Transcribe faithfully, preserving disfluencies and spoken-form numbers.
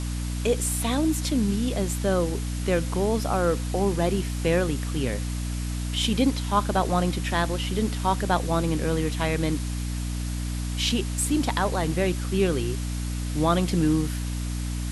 It sounds to me as though their goals are already fairly clear. She didn't talk about wanting to travel. She didn't talk about wanting an early retirement. She seemed to outline very clearly wanting to move